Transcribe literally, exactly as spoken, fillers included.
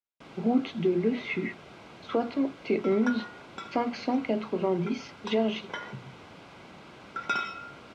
Route de Leçus, soixante et onze, cinq cent quatre-vingt-dix Cergy